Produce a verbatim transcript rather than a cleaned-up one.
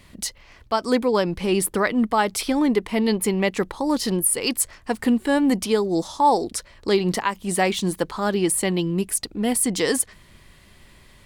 But Liberal M Ps threatened by Teal independents in metropolitan seats have confirmed the deal will hold, leading to accusations the party is sending mixed messages.